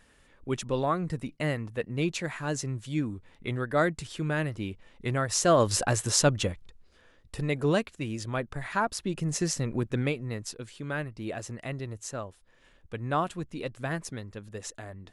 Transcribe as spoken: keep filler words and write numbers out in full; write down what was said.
which belong to the end that nature has in view in regard to humanity in ourselves as the subject. To neglect these might perhaps be consistent with the maintenance of humanity as an end in itself, but not with the advancement of this end.